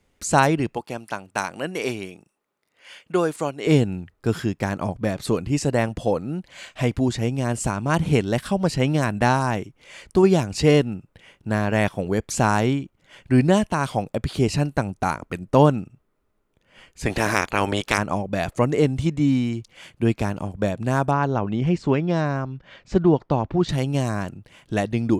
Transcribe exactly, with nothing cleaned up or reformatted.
ไซต์หรือโปรแกรมต่างๆนั่นเองโดย Front End ก็คือการออกแบบส่วนที่แสดงผลให้ผู้ใช้งานสามารถเห็นและเข้ามาใช้งานได้ตัวอย่างเช่นหน้าแรกของเว็บไซต์หรือหน้าตาของแอปพลิเคชันต่างๆเป็นต้นซึ่งถ้าหากเรามีการออกแบบ Front End ที่ดีโดยการออกแบบหน้าบ้านเหล่านี้ให้สวยงามสะดวกต่อผู้ใช้งานและดึงดูด